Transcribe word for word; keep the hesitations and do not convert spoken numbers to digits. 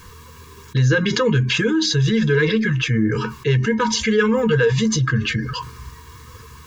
Les habitants de Pieusse vivent de l'agriculture, et plus particulièrement de la viticulture.